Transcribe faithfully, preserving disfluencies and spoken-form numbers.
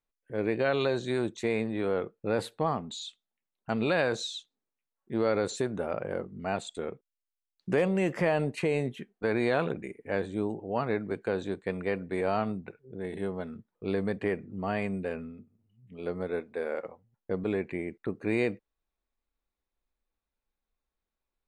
regardless you change your response. Unless you are a Siddha, a master, then you can change the reality as you want it, because you can get beyond the human limited mind and limited uh, ability to create